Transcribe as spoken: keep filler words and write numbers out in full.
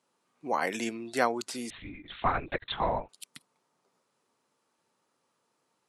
懷念幼稚時犯的錯